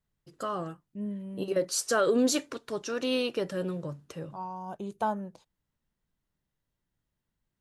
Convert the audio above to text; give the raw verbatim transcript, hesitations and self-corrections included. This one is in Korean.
그러니까 음, 이게 진짜 음식부터 줄이게 되는 것 같아요. 아, 일단